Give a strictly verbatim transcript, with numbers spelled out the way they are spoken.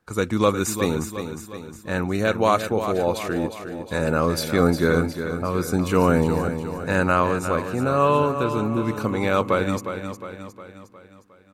because I do love this theme. And we had watched Wolf of Wall Street, and I was feeling good. I was enjoying it. And I was like, you know, there's a movie coming out by these